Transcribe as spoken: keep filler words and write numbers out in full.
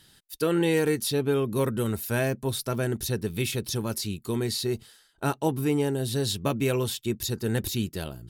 V Tonýrice byl Gordon Fee postaven před vyšetřovací komisi a obviněn ze zbabělosti před nepřítelem.